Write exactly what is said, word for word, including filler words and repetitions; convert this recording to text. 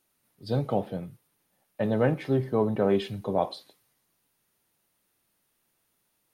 Then coughing, and eventually her ventilation collapsed.